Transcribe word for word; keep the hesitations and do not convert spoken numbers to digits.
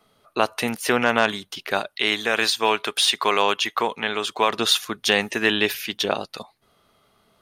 L'attenzione analitica e il risvolto psicologico nello sguardo sfuggente dell'effigiato.